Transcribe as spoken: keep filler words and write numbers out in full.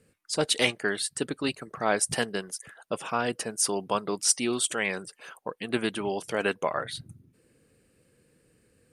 Such anchors typically comprise tendons of high-tensile bundled steel strands or individual threaded bars.